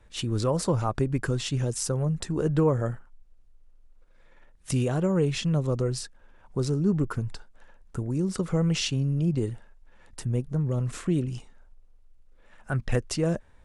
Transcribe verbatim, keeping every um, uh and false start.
She was also happy because she had someone to adore her. The adoration of others was a lubricant the wheels of her machine needed to make them run freely. And Petya